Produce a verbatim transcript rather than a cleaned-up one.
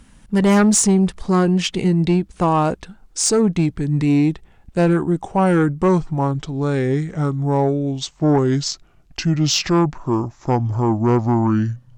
Madame seemed plunged in deep thought, so deep indeed that it required both Montalais and Raoul's voice to disturb her from her reverie.